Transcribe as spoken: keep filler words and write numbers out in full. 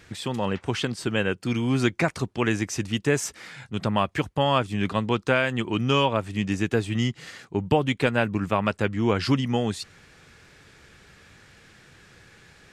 Dans les prochaines semaines à Toulouse, quatre pour les excès de vitesse, notamment à Purpan, avenue de Grande-Bretagne, au nord, avenue des États-Unis, au bord du canal, boulevard Matabio, à Jolimont aussi.